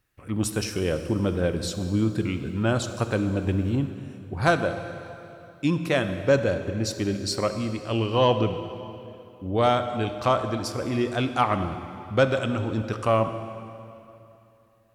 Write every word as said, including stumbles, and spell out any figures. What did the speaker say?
المستشفيات والمدارس وبيوت الناس وقتل المدنيين. وهذا إن كان بدا بالنسبة للإسرائيلي الغاضب وللقائد الإسرائيلي الأعمى بدا أنه انتقام،